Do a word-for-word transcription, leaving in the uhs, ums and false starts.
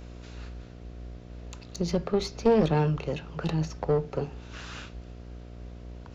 запусти рамблер гороскопы